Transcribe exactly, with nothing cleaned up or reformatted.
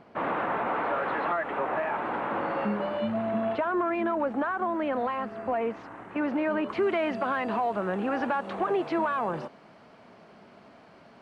So it's just hard to go past. John Marino was not only in last place, he was nearly two days behind Haldeman. He was about twenty-two hours.